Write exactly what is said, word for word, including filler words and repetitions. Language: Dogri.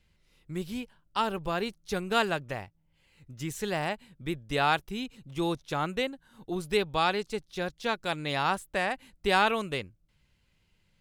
मिगी हर बारी चंगा लगदा ऐ जिसलै विद्यार्थी जो चांह्‌दे न उसदे बारे च चर्चा करने आस्तै त्यार होंदे न।